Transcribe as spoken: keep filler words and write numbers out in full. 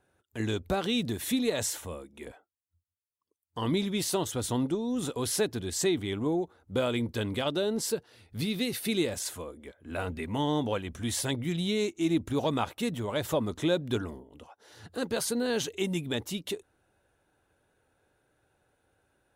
Le pari de Phileas Fogg. En mille huit cent soixante-douze, au sept de Savile Row, Burlington Gardens, vivait Phileas Fogg, l'un des membres les plus singuliers et les plus remarqués du Reform Club de Londres. Un personnage énigmatique